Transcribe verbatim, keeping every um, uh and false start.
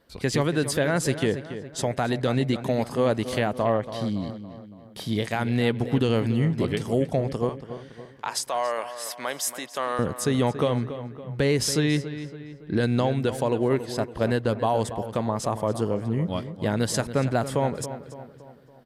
Qu'est-ce qu'ils ont fait de différent, c'est qu'ils sont allés donner des contrats à des créateurs qui, qui ramenaient beaucoup de revenus, des okay. gros contrats. À cette heure, même si t'es un... Tu sais, ils ont comme baissé le nombre de followers que ça te prenait de base pour commencer à faire du revenu. Ouais. Il y en a certaines plateformes...